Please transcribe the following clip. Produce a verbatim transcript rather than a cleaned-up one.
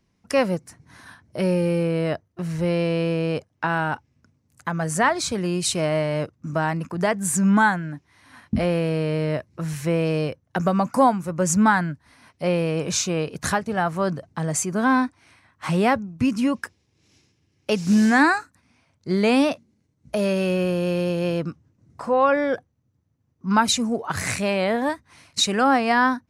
עוקבת. והמזל שלי שבנקודת זמן ובמקום ובזמן שהתחלתי לעבוד על הסדרה, היה בדיוק עדנה לכל משהו אחר שלא היה